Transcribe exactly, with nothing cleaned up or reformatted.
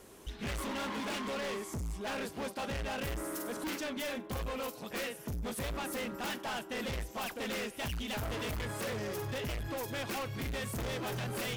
Resonando y dándoles la respuesta de la red. Escuchen bien todos los Josés, no se pasen tantas teles, pasteles. De aquí las déjense, de esto mejor pídense, váyanse